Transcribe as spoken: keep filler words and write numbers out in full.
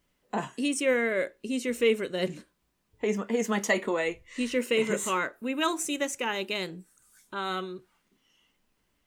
Uh, he's your he's your favourite then. He's my, he's my takeaway. He's your favourite part. We will see this guy again. Um,